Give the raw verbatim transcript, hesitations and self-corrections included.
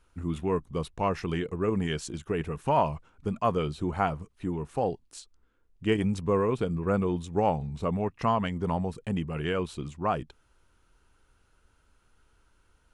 whose work thus partially erroneous is greater far than others who have fewer faults. Gainsborough's and Reynolds' wrongs are more charming than almost anybody else's right.